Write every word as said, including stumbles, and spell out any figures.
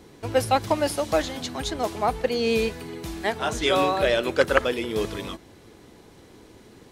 O pessoal que começou com a gente continuou, como a Pri, né? Ah, sim, eu nunca, eu nunca trabalhei em outro, não.